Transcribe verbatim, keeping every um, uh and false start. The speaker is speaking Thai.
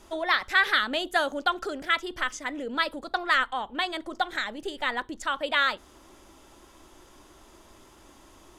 รู้ล่ะถ้าหาไม่เจอคุณต้องคืนค่าที่พักฉันหรือไม่คุณก็ต้องลาออกไม่งั้นคุณต้องหาวิธีการรับผิดชอบให้ได้